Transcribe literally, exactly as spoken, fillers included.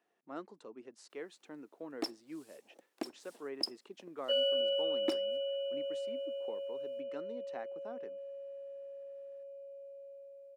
My Uncle Toby had scarce turned the corner of his yew hedge, which separated his kitchen garden from his bowling green, when he perceived the corporal had begun the attack without him.